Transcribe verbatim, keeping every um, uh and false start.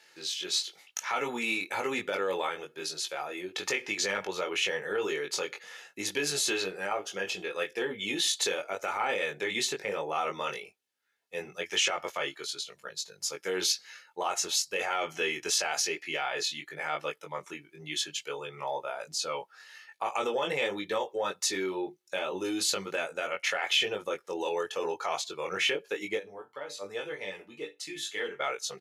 is just how do we how do we better align with business value? To take the examples I was sharing earlier, it's like these businesses, and Alex mentioned it, like they're used to, at the high end, they're used to paying a lot of money. In like the Shopify ecosystem, for instance, like there's lots of, they have the the SaaS A P Is, so you can have like the monthly and usage billing and all that. And so uh, on the one hand, we don't want to uh, lose some of that that attraction of like the lower total cost of ownership that you get in WordPress. On the other hand, we get too scared about it sometimes.